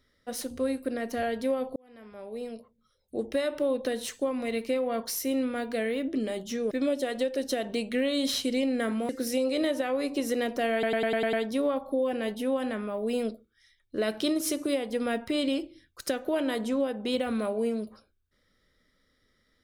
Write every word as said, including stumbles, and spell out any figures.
Asubuhi kunatarajiwa kuwa na mawingu. Upepo utachukua mwelekeo wa kusini magharibi na juu. Kipimo cha joto cha digrii ishirini na moja. Siku zingine za wiki zinatarajiwa kuwa na jua na mawingu, lakini siku ya Jumapili kutakuwa na jua bila mawingu.